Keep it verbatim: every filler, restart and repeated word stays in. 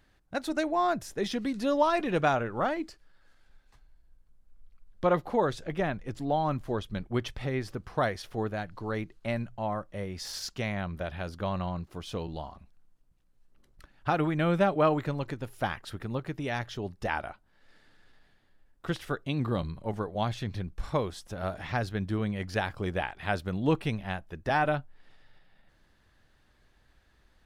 That's what they want. They should be delighted about it, right? But of course, again, it's law enforcement which pays the price for that great N R A scam that has gone on for so long. How do we know that? Well, we can look at the facts. We can look at the actual data. Christopher Ingram over at Washington Post uh, has been doing exactly that, has been looking at the data.